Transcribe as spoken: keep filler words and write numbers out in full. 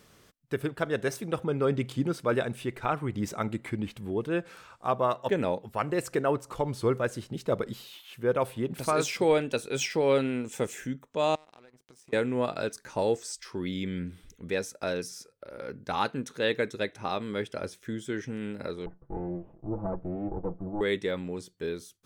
Der Film kam ja deswegen nochmal neu in die Kinos, weil ja ein vier K-Release angekündigt wurde. Aber ob, genau. wann der jetzt genau jetzt kommen soll, weiß ich nicht. Aber ich werde auf jeden das Fall... Ist schon, das ist schon verfügbar, allerdings bisher nur als Kaufstream. Wer es als äh, Datenträger direkt haben möchte, als physischen, also U H D oder Blu-ray, der muss bis